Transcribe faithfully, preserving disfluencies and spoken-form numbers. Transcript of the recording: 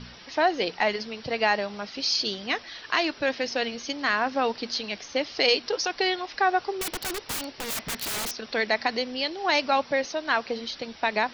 fazer. Aí eles me entregaram uma fichinha, aí o professor ensinava o que tinha que ser feito, só que ele não ficava comigo todo o tempo, né? Porque o instrutor da academia não é igual o personal, que a gente tem que pagar